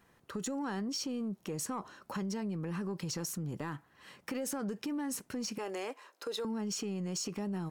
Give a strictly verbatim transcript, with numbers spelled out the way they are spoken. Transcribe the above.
도종환 시인께서 관장님을 하고 계셨습니다. 그래서 느낌 한 스푼 시간에 도종환 시인의 시가 나오면